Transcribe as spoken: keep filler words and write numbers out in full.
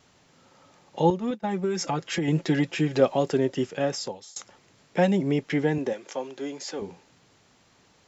Although divers are trained to retrieve the alternative air source, panic may prevent them from doing so.